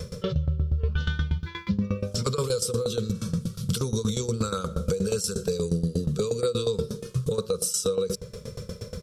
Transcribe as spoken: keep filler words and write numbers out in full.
Pa dobro, ja sam rođen drugog juna pedesete u, u Beogradu, otac Aleksandar